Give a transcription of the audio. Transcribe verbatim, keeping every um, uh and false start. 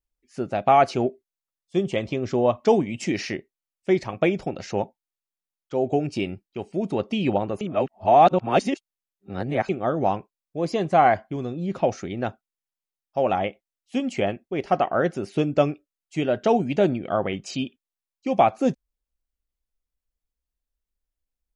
死在巴丘。孙权听说周瑜去世，非常悲痛地说：周公瑾有辅佐帝王的俺俩幸而亡，我现在又能依靠谁呢？后来孙权为他的儿子孙登娶了周瑜的女儿为妻，又把自己